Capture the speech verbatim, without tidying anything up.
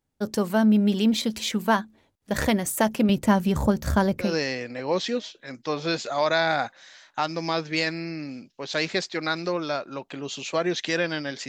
טובה ממילים של תשובה, לכן עשה כמיטב יכולתך לקיים. De negocios, entonces ahora ando más bien, pues ahí gestionando la, lo que los usuarios quieren en el